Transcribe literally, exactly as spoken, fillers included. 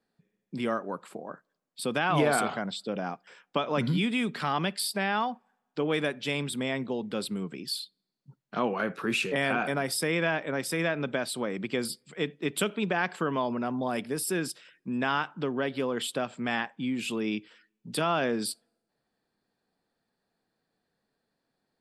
the artwork for. So that yeah. also kind of stood out. But like mm-hmm. you do comics now the way that James Mangold does movies. Oh, I appreciate and, that. And I say that, and I say that in the best way, because it, it took me back for a moment. I'm like, this is not the regular stuff Matt usually does.